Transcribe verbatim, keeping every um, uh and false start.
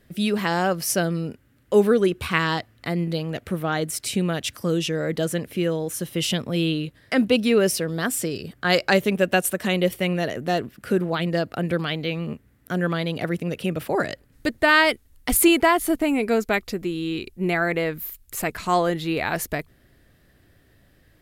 If you have some overly pat ending that provides too much closure or doesn't feel sufficiently ambiguous or messy, I, I think that that's the kind of thing that that could wind up undermining undermining everything that came before it. But that, see, that's the thing that goes back to the narrative psychology aspect.